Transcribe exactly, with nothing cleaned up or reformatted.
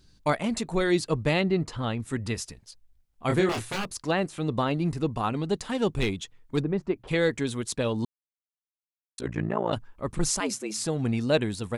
Our antiquaries abandon time for distance. Our very fops glance from the binding to the bottom of the title page, where the mystic characters which spell or Genoa are precisely so many letters of